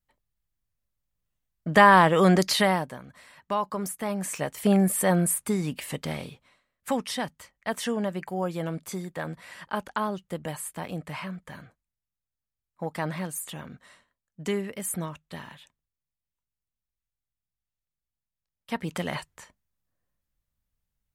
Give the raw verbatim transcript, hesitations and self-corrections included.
Där under träden, bakom stängslet, finns en stig för dig. Fortsätt, jag tror när vi går genom tiden att allt det bästa inte hänt än. Håkan Hellström, du är snart där. Kapitel ett.